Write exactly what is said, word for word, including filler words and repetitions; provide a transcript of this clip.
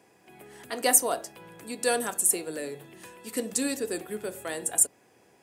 And guess what? You don't have to save alone. You can do it with a group of friends as